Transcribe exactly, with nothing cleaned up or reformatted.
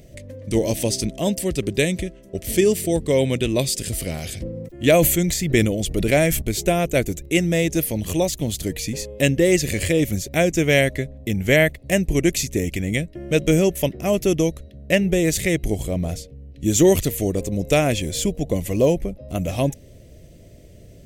Door alvast een antwoord te bedenken op veel voorkomende lastige vragen. Jouw functie binnen ons bedrijf bestaat uit het inmeten van glasconstructies en deze gegevens uit te werken in werk- en productietekeningen met behulp van Autodoc en B S G-programma's. Je zorgt ervoor dat de montage soepel kan verlopen aan de hand